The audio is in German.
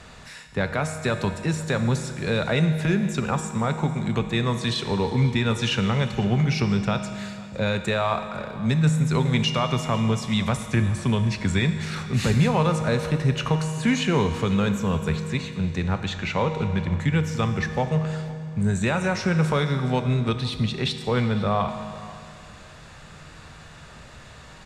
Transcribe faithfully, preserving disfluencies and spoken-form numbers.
Der Gast, der dort ist, der muss äh, einen Film zum ersten Mal gucken, über den er sich oder um den er sich schon lange drum rumgeschummelt hat, äh, der mindestens irgendwie einen Status haben muss wie, was, den hast du noch nicht gesehen? Und bei mir war das Alfred Hitchcocks Psycho von neunzehnhundertsechzig und den habe ich geschaut und mit dem Kühne zusammen besprochen. Eine sehr, sehr schöne Folge geworden, würde ich mich echt freuen, wenn da